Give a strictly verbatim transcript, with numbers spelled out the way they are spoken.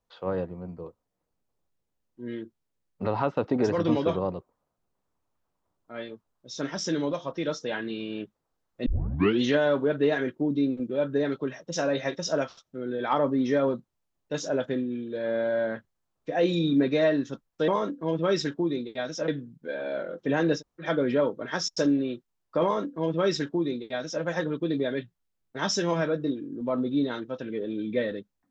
شويه اليومين دول. امم ده حاسه بتيجي بس برضو ريسيتوشنز الموضوع غلط. ايوه، بس انا حاسس ان الموضوع خطير اصلا، يعني يجاوب ويبدا يعمل كودينج ويبدا يعمل كل حاجه، تسال اي حاجه، تساله في العربي يجاوب، تساله في ال- في اي مجال في الطيران هو متميز في الكودينج، يعني تساله ب- في الهندسه كل حاجه بيجاوب. انا حاسس اني كمان هو متميز في الكودينج، يعني تساله في اي حاجه في الكودينج بيعملها. انا حاسس ان هو هيبدل المبرمجين يعني الفتره الج- الجايه دي.